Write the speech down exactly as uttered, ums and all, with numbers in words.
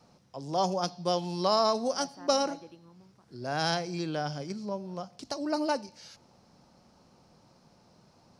Allahu Akbar, Allahu Akbar. La ilaha illallah. Kita ulang lagi.